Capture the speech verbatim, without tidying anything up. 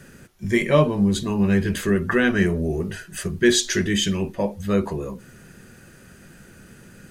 The album was nominated for a Grammy Award for Best Traditional Pop Vocal Album.